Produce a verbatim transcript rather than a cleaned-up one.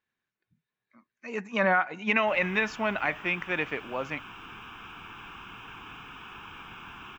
It, you know, you know, in this one, I think that if it wasn't